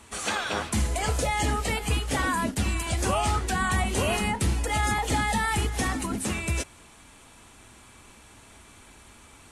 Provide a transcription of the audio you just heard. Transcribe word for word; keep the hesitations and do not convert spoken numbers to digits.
Eu quero ver quem tá aqui no baile, pra zarar e pra curtir.